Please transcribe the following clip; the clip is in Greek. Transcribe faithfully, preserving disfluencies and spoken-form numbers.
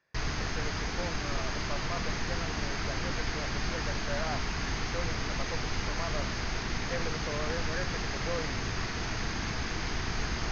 εξαιρετικών σπασμάτων και έναν διανύοντας στην αστοχία και αριστερά σε όλες τις μετακόπες της ομάδας και έβλεπε στο ωραίο μωρέσιο και τον Τζόι